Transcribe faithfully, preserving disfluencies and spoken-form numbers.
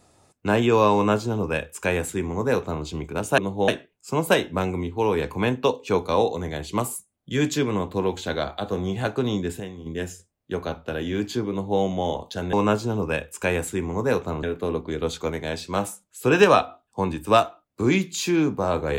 内容は同じなので使いやすいものでお楽しみください。その方、その際、番組フォローやコメント、評価をお願いします。YouTube の登録者があとにひゃくにんでせんにんです。よかったら YouTube の方もチャンネル同じなので使いやすいものでお楽しみ登録よろしくお願いします。それでは本日は VTuber が